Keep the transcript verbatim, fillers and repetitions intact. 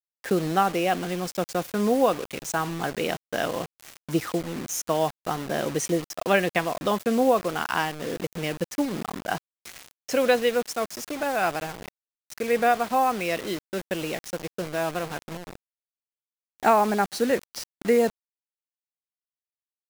kunna det, men vi måste också ha förmågor till samarbete och visionsskapande och beslutsskapande, vad det nu kan vara. De förmågorna är nu lite mer betonande. Tror du att vi vuxna också skulle behöva öva det här mer? Skulle vi behöva ha mer ytor för lek så att vi kunde öva de här förmågorna? Ja, men absolut. Det